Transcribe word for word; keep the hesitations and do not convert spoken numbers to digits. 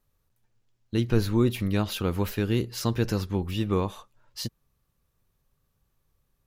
Leipäsuo est une gare sur la voie ferrée Saint-Pétersbourg-Vyborg, située